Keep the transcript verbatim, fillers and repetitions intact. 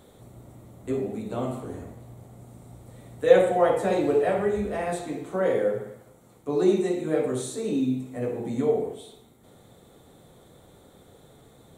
it will be done for him. Therefore, I tell you, whatever you ask in prayer, believe that you have received, and it will be yours.